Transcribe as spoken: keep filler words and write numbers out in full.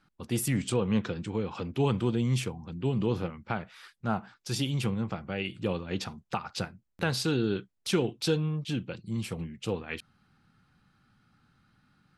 D C 宇宙里面可能就会有很多很多的英雄，很多很多的反派，那这些英雄跟反派要来一场大战。但是就真日本英雄宇宙来说，